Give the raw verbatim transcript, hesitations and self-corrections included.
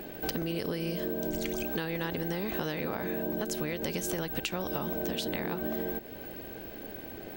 immediately... No, you're not even there? Oh, there you are. That's weird. I guess they like patrol. Oh, there's an arrow.